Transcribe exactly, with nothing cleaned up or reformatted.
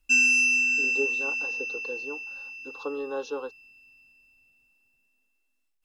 Il devient à cette occasion le premier nageur